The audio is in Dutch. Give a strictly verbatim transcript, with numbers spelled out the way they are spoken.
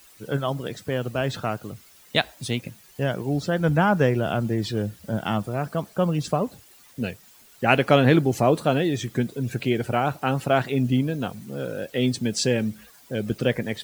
een andere expert erbij schakelen. Ja, zeker. Ja, Roel, zijn er nadelen aan deze uh, aanvraag? Kan, kan er iets fout? Nee. Ja, er kan een heleboel fout gaan. Hè? Dus je kunt een verkeerde vraag, aanvraag indienen. Nou, uh, eens met Sam, uh, betrek een expert